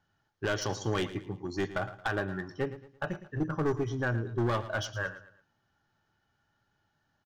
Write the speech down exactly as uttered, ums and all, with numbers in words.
La chanson a été composée par Alan Menken avec les paroles originales d'Howard Ashman.